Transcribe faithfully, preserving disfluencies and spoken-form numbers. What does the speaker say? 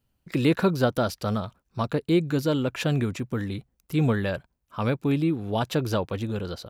एक लेखक जाता आसतना म्हाका एक गजाल लक्षांत घेवची पडली, ती म्हणल्यार, हांवें पयलीं वाचक जावपाची गरज आसा.